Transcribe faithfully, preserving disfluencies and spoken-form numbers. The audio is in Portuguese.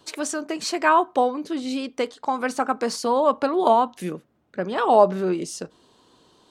Acho que você não tem que chegar ao ponto de ter que conversar com a pessoa pelo óbvio. Pra mim é óbvio isso.